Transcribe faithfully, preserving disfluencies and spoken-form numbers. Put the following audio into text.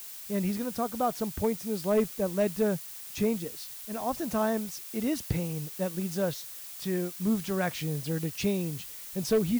And he's going to talk about some points in his life that led to changes. And oftentimes, it is pain that leads us to move directions or to change. And so he